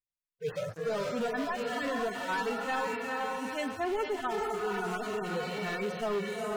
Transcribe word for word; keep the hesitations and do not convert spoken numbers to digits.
So, you know, and that's kind of what I felt, because there wasn't also doing much of it, so